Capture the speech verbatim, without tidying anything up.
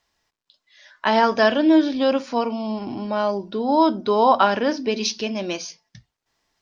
Аялдардын өзүлөрү формалдуу доо арыз беришкен эмес.